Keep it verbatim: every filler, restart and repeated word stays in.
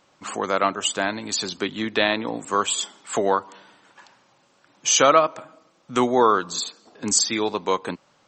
before that understanding. He says, but you, Daniel, verse four, shut up the words and seal the book. And